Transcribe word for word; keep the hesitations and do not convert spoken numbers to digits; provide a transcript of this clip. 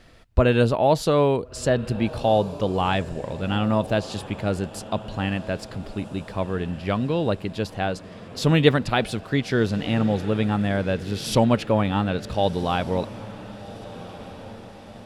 But it is also said to be called the Live World. And I don't know if that's just because it's a planet that's completely covered in jungle. Like, it just has so many different types of creatures and animals living on there that there's just so much going on that it's called the Live World.